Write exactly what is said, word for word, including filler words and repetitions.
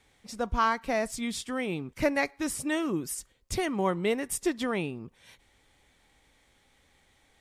The podcast you stream. Connect the snooze. ten more minutes to dream.